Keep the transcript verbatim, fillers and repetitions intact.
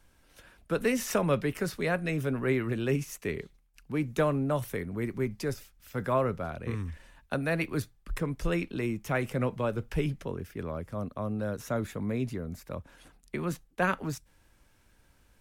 But this summer, because we hadn't even re-released it, we'd done nothing. We we just forgot about it. Mm. And then it was completely taken up by the people, if you like, on, on uh, social media and stuff. It was, that was